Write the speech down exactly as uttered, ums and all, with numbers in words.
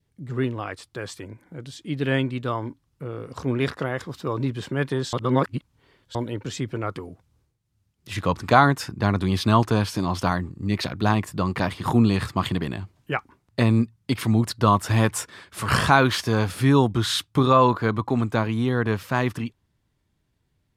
green light testing. Dus iedereen die dan uh, groen licht krijgt, oftewel niet besmet is, dan dan in principe naartoe. Dus je koopt een kaart, daarna doe je een sneltest en als daar niks uit blijkt, dan krijg je groen licht, mag je naar binnen. Ja. En ik vermoed dat het verguisde, veel besproken, becommentarieerde vijf drie